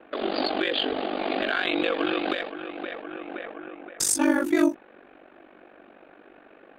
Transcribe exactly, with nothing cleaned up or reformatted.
It was special, and I ain't never looked back. Serve you.